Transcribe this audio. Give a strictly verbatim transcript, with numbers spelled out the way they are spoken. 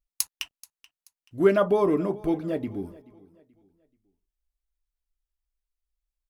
Gwen aboro nopog nyadiboro.